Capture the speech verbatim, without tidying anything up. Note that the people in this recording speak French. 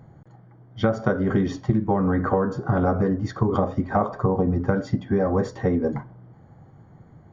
Jasta dirige Stillborn Records, un label discographique hardcore et metal situé à West Haven.